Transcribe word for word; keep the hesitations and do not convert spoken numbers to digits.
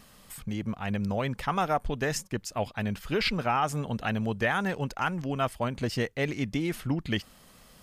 Neben einem neuen Kamerapodest gibt es auch einen frischen Rasen und eine moderne und anwohnerfreundliche L E D-Flutlicht.